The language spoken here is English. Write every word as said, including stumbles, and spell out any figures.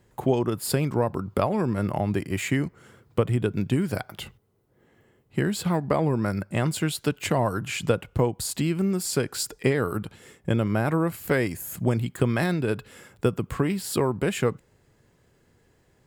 quoted Saint Robert Bellarmine on the issue, but he didn't do that. Here's how Bellarmine answers the charge that Pope Stephen the Sixth erred in a matter of faith when he commanded that the priests or bishop